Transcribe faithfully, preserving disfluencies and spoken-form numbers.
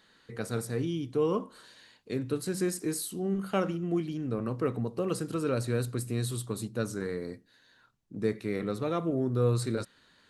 casarse ahí y todo. Entonces es, es un jardín muy lindo, ¿no? Pero como todos los centros de las ciudades, pues tiene sus cositas de, de que los vagabundos y las